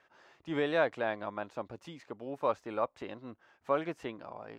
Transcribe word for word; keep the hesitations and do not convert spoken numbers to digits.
De vælgererklæringer, man som parti skal bruge for at stille op til enten Folketing og